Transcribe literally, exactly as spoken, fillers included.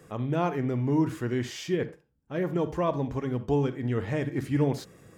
I'm not in the mood for this shit. I have no problem putting a bullet in your head if you don't